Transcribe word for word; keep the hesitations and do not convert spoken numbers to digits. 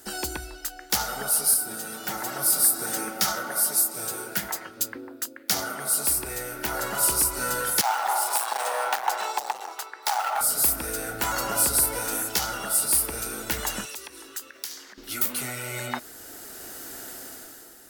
You came.